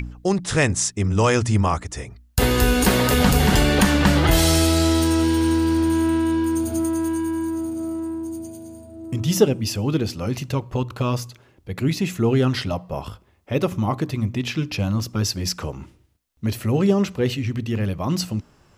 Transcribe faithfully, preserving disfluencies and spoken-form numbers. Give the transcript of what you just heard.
und Trends im Loyalty Marketing. In dieser Episode des Loyalty Talk Podcast begrüße ich Florian Schlappach, Head of Marketing and Digital Channels bei Swisscom. Mit Florian spreche ich über die Relevanz von